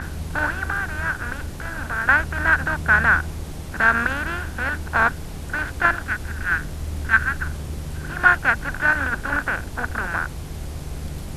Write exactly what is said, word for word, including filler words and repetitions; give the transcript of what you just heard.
ᱠᱳᱦᱤᱢᱟ ᱨᱮᱭᱟᱜ ᱢᱤᱫᱴᱮᱱ ᱵᱟᱲᱟᱭ ᱛᱮᱱᱟᱜ ᱫᱚ ᱠᱟᱱᱟ ᱫᱟ Marie help of Christian cathedral, ᱡᱟᱦᱟᱸ ᱫᱚ ᱠᱳᱦᱤᱢᱟ ᱠᱮᱛᱷᱮᱰᱨᱟᱞ ᱧᱩᱛᱩᱢ ᱛᱮ ᱩᱯᱨᱩᱢᱟ।